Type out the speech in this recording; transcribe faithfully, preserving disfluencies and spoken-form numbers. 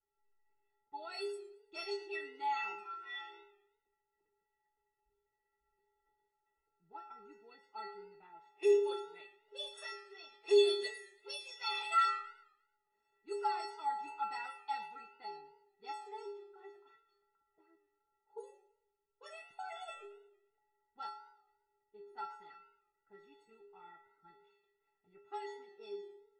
Boys, get in here now! What are you boys arguing about? He pushed me! He tripped me! He did this! He did that! Enough! You guys argue about everything. Yesterday, you guys argued about who would he put in? Well, it stops now, because you two are punished. And your punishment is